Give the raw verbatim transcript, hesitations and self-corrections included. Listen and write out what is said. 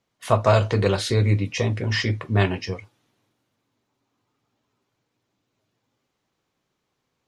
Fa parte della serie di Championship Manager.